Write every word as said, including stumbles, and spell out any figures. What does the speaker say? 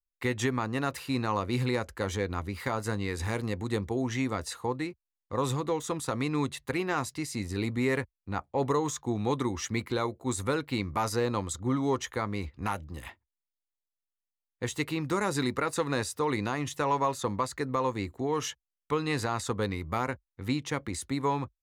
Keďže ma nenadchýnala vyhliadka, že na vychádzanie z herne budem používať schody, rozhodol som sa minúť trinásť tisíc libier na obrovskú modrú šmykľavku s veľkým bazénom s guľôčkami na dne. Ešte kým dorazili pracovné stoly, nainštaloval som basketbalový kôš, plne zásobený bar, výčapy s pivom